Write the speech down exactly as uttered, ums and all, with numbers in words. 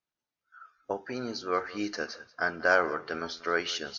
Opinions were heated, and there were demonstrations.